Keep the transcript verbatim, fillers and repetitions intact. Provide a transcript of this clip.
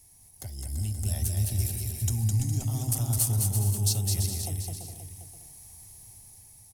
Kan je niet blijven negeren? Doe nu je aanvraag voor een bodemsanering op